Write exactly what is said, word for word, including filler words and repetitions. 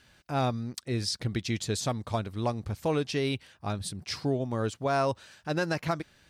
um, is can be due to some kind of lung pathology, um, some trauma as well. And then there can be